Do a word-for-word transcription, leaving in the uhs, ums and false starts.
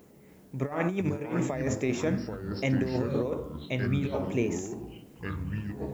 Brani Marine Fire Station, Andover Road and Wheelock Place.